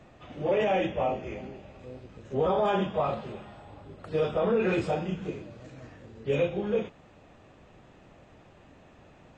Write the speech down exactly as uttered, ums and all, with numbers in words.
உரையாடி பார்த்தேன், உறவாடி பார்த்தேன். சில தமிழர்களை சந்தித்து எனக்குள்ள